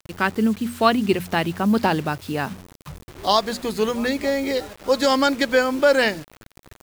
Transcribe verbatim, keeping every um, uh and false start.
कातिलों की फौरी गिरफ्तारी का मुतालबा किया। आप इसको जुल्म नहीं कहेंगे? वो जो अमन के पैगंबर हैं,